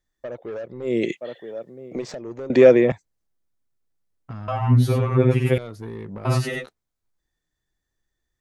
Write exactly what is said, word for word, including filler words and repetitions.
para cuidar mi, para cuidar mi, mi salud del día a día. Ah, son prácticas eh, básicas